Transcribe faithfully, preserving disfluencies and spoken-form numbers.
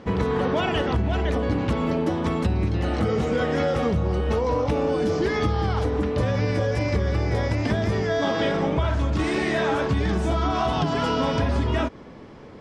Bora, legal, bora, legal. Meu segredo roubou Sheila. Não perco mais um dia de sol. Não deixe que a